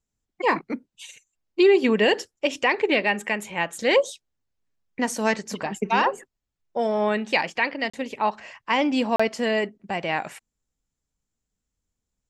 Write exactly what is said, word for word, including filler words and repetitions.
Ja, liebe Judith, ich danke dir ganz, ganz herzlich, dass du heute zu Gast warst. Und ja, ich danke natürlich auch allen, die heute bei der